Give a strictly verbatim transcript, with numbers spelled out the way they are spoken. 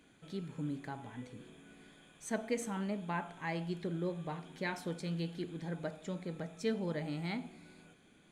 की भूमिका बांधी। सबके सामने बात आएगी तो लोग बाग क्या सोचेंगे कि उधर बच्चों के बच्चे हो रहे हैं,